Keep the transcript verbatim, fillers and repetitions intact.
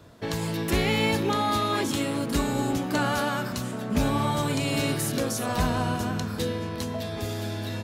Ти в моїх думках, в моїх сльозах.